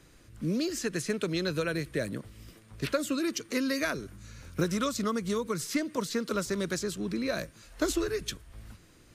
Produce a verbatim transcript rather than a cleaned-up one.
mil setecientos millones de dólares este año, que está en su derecho, es legal. Retiró, si no me equivoco, el cien por ciento de las M P C de sus utilidades. Está en su derecho.